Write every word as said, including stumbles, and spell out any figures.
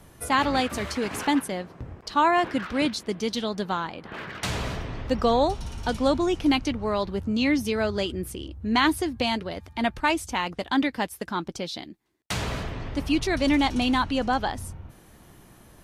Satellites are too expensive, Tara could bridge the digital divide. The goal? A globally connected world with near-zero latency, massive bandwidth, and a price tag that undercuts the competition. The future of internet may not be above us,